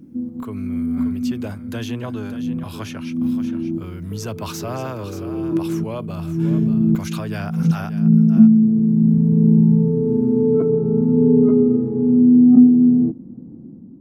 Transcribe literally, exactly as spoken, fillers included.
comme, comme métier d'ingénieur de recherche. recherche. Euh, mis à part ça, euh, parfois, bah, quand je travaille à, à, à